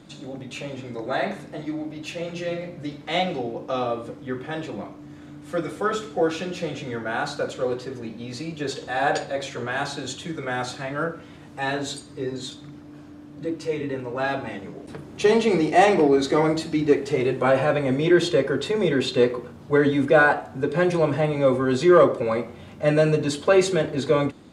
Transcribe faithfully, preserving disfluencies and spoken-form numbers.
You will be changing the length, and you will be changing the angle of your pendulum. For the first portion, changing your mass, that's relatively easy. Just add extra masses to the mass hanger as is dictated in the lab manual. Changing the angle is going to be dictated by having a meter stick or two meter stick where you've got the pendulum hanging over a zero point, and then the displacement is going to